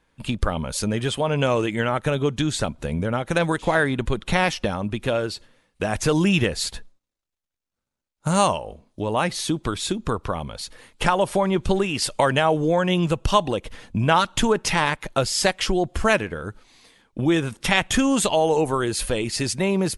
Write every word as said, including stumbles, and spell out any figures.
pinky promise, and they just want to know that you're not going to go do something. They're not going to require you to put cash down because that's elitist. Oh, well, I super, super promise. California police are now warning the public not to attack a sexual predator with tattoos all over his face. His name is